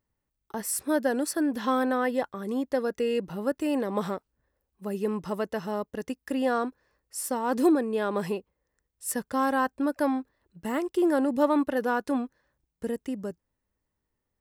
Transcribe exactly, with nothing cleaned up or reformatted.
अस्मदनुसन्धानाय आनीतवते भवते नमः। वयं भवतः प्रतिक्रियां साधु मन्यामहे, सकारात्मकं ब्याङ्किङ्ग् अनुभवं प्रदातुं प्रतिबद्धाः।